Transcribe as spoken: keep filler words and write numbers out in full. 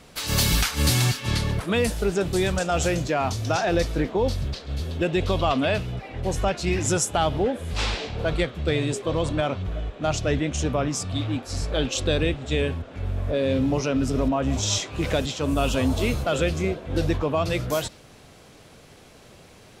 My prezentujemy narzędzia dla elektryków dedykowane w postaci zestawów. Tak jak tutaj jest to rozmiar nasz największy walizki X L cztery, gdzie e, możemy zgromadzić kilkadziesiąt narzędzi, narzędzi dedykowanych właśnie